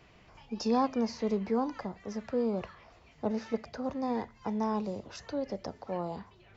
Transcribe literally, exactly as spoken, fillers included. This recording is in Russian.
диагноз у ребенка зпр рефлекторная аналии что это такое